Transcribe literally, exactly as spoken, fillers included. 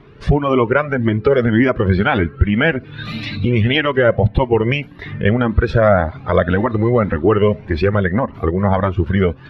Fue uno de los grandes mentores de mi vida profesional, el primer ingeniero que apostó por mí en una empresa a la que le guardo muy buen recuerdo, que se llama Elecnor. Algunos habrán sufrido